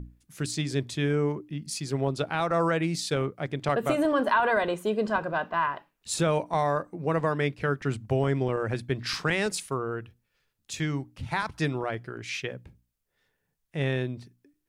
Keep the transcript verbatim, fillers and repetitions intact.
for season two. Season one's out already, so I can talk but about... But season one's out already, so you can talk about that. So our one of our main characters, Boimler, has been transferred to Captain Riker's ship. And